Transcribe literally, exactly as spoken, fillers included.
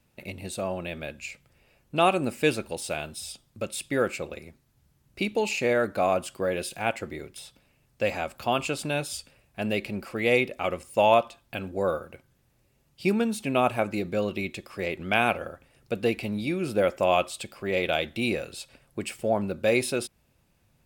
in his own image. Not in the physical sense, but spiritually. People share God's greatest attributes. They have consciousness, and they can create out of thought and word. Humans do not have the ability to create matter, but they can use their thoughts to create ideas, which form the basis